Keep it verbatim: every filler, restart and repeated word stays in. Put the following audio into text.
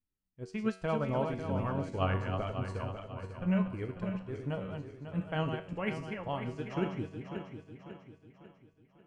As he was telling all these enormous lies about himself, Pinocchio touched his nose and found it twice as long as it should be.